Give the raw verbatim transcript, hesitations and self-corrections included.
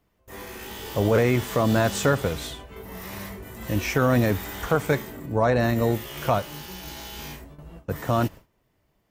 away from that surface, ensuring a perfect right-angled cut that con